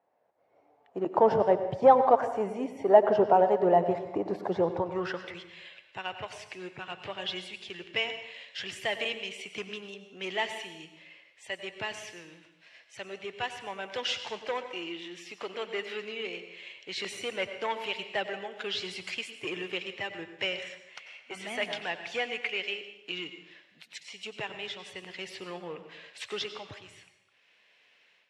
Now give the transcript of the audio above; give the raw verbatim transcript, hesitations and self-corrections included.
Et quand j'aurai bien encore saisi, c'est là que je parlerai de la vérité, de ce que j'ai entendu aujourd'hui. Par rapport, à ce que, par rapport à Jésus qui est le Père, je le savais, mais c'était minime. Mais là, c'est, ça dépasse, ça me dépasse, mais en même temps, je suis contente et je suis contente d'être venue et, et je sais maintenant véritablement que Jésus-Christ est le véritable Père. Et Amen. C'est ça qui m'a bien éclairée. Et si Dieu permet, j'enseignerai selon ce que j'ai compris.